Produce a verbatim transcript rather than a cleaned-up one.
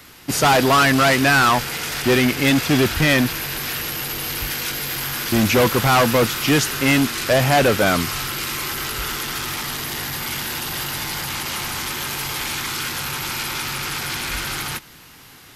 Inside line right now, getting into the pin. The Joker Powerboats just in ahead of them.